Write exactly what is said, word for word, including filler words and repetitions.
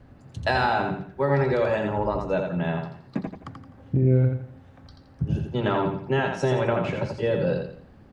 Um, we're gonna go ahead and hold on to that for now. Yeah. You know, not saying we don't trust you, but